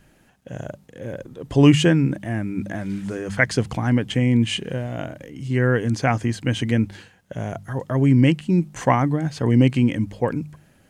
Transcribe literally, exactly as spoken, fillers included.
uh, uh, pollution and, and the effects of climate change uh, here in Southeast Michigan, uh, are, are we making progress? Are we making important